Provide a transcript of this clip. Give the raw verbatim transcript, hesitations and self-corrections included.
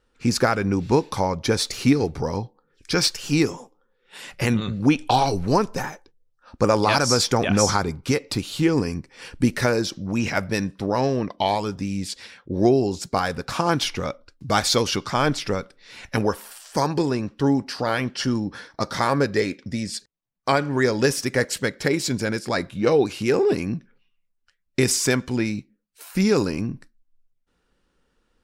He's got a new book called Just Heal, bro. Just heal. And mm-hmm. we all want that. But a lot yes, of us don't yes. know how to get to healing because we have been thrown all of these rules by the construct, by social construct, and we're fumbling through trying to accommodate these unrealistic expectations. And it's like, yo, healing is simply feeling